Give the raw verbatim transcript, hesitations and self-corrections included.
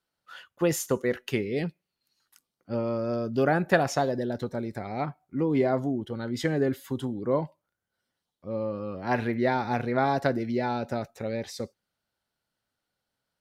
Questo perché, uhm, durante la saga della totalità, lui ha avuto una visione del futuro, uhm, arrivia arrivata, deviata attraverso